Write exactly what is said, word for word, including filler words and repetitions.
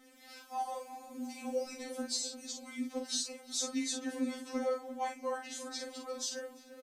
Um, the only difference is where you put the stamp. So these are different if the white mark is, for example, registered.